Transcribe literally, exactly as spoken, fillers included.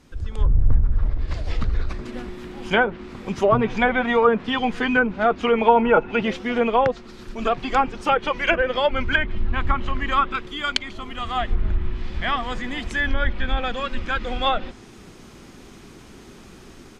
Timo. Schnell. Und vor allem schnell wieder die Orientierung finden, ja, zu dem Raum hier. Sprich, ich spiele den raus und habe die ganze Zeit schon wieder den Raum im Blick. Er kann schon wieder attackieren, gehe schon wieder rein. Ja, was ich nicht sehen möchte in aller Deutlichkeit nochmal.